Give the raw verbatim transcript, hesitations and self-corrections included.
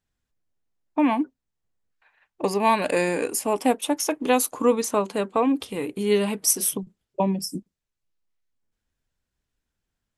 Tamam. O zaman e, salata yapacaksak biraz kuru bir salata yapalım ki iyice hepsi su olmasın.